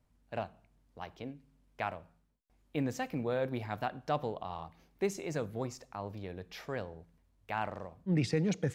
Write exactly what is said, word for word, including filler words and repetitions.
R, like in garo. In the second word, we have that double R. This is a voiced alveolar trill. Garro. Un diseño especial